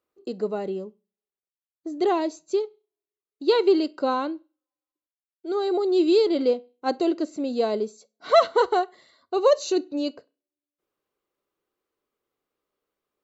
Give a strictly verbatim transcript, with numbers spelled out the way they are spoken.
и говорил: «Здрасте, я великан». Но ему не верили, а только смеялись. «Ха-ха-ха, вот шутник».